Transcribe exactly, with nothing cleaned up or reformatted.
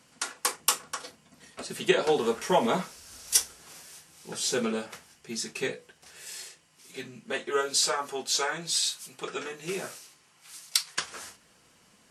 So if you get hold of a Prommer or similar piece of kit, you can make your own sampled sounds and put them in here.